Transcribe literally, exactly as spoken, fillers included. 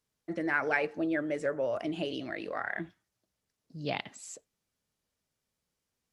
in that life when you're miserable and hating where you are. Yes.